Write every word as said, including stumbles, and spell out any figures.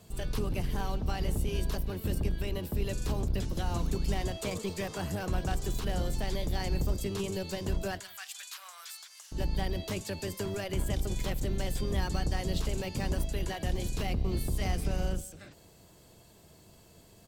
Statur gehauen, weil es siehst, dass man fürs Gewinnen viele Punkte braucht. Du kleiner Technik-Rapper, hör mal, was du flowst. Deine Reime funktionieren nur, wenn du Wörter falsch betonst. Laut deinem Picture bist du ready, Sets und Kräfte messen, aber deine Stimme kann das Bild leider nicht backen. Sassels.